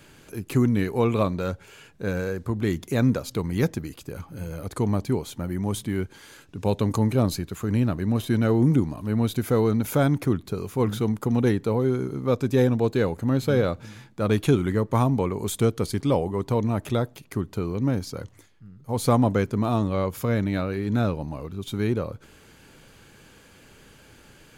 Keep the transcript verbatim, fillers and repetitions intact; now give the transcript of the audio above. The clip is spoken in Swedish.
kunnig, åldrande eh, publik endast. De är jätteviktiga eh, att komma till oss. Men vi måste ju, du pratade om konkurrenssituation innan, vi måste ju nå ungdomar. Vi måste ju få en fankultur. Folk som kommer dit, det har ju varit ett genombrott i år kan man ju säga, där det är kul att gå på handboll och stötta sitt lag och ta den här klackkulturen med sig. Ha samarbete med andra föreningar i närområdet och så vidare.